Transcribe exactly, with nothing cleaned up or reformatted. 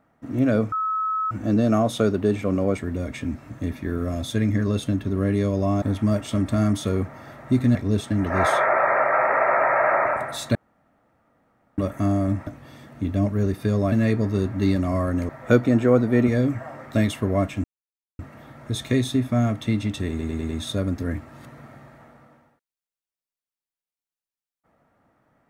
you know, and then also the digital noise reduction. If you're uh, sitting here listening to the radio a lot as much sometimes, so you can listening to this uh, you don't really feel like enable the D N R. And hope you enjoyed the video. Thanks for watching. This K C five T G T seventy-three.